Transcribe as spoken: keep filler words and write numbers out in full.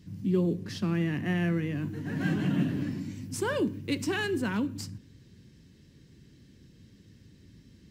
Yorkshire area. So, it turns out